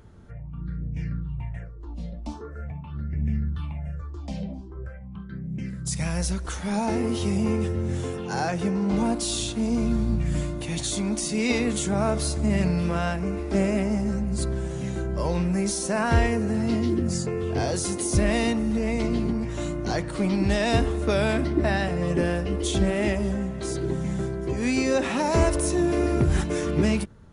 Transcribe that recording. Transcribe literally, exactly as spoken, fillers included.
Skies are crying, I am watching, catching teardrops in my hands. Only silence as it's ending, like we never had a chance. Do you have to make